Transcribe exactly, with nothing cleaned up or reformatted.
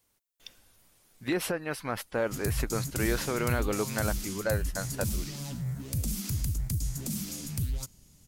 Diez años más tarde se construyó sobre una columna la figura de San Saturio.